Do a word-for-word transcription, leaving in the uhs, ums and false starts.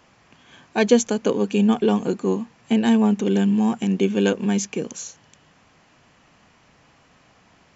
I just started working not long ago and I want to learn more and develop my skills